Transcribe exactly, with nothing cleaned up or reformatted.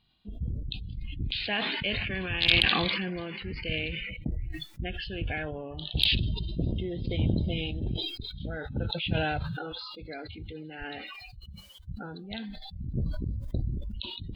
That's it for my all-time low Tuesday. Next week I will do the same thing, or put up or shut up. I'll just figure out, keep doing that. Um, yeah.